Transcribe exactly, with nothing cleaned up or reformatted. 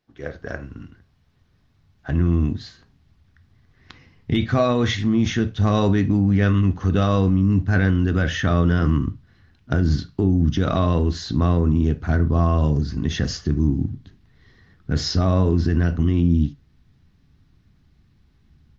گردن. هنوز ای کاش میشد تا بگویم کدام این پرنده بر شانم از اوج آسمانی پرواز نشسته بود و ساز نغمه‌ای